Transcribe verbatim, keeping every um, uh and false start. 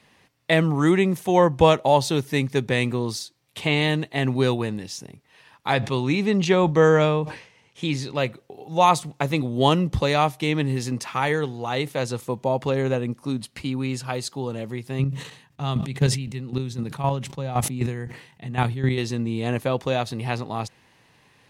am rooting for, but also think the Bengals can and will win this thing. I believe in Joe Burrow. He's like lost, I think, one playoff game in his entire life as a football player. That includes Pee-wees, high school, and everything, um, because he didn't lose in the college playoff either. And now here he is in the N F L playoffs, and he hasn't lost